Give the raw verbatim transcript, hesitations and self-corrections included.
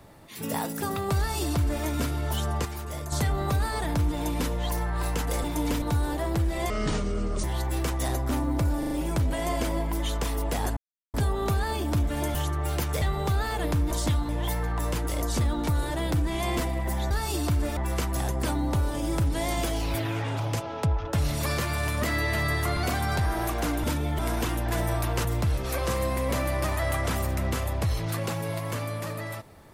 Dacă mă iubești, de ce mă rănești? De ce mă rănești? Dacă mă iubești, dacă mă iubești, de mă rănești? De ce mă rănești? Mă iubești, dacă mă iubești.